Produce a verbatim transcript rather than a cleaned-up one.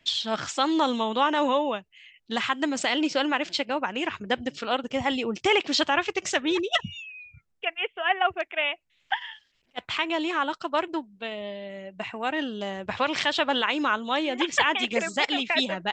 شخصنا الموضوع انا وهو، لحد ما سألني سؤال ما عرفتش اجاوب عليه، راح مدبدب في الارض كده، قال لي قلت لك مش هتعرفي تكسبيني. كان ايه السؤال لو فاكراه؟ كانت حاجة ليها علاقة برضو ب... بحوار ال... بحوار الخشبة اللي عايمة على المية دي، بس قعد يخرب بيت يجزق لي فيها الخشب. بقى.